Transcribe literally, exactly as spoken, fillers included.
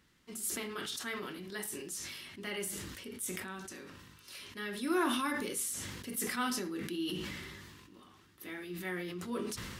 to spend much time on in lessons, and that is pizzicato. Now, if you are a harpist, pizzicato would be well, very, very important.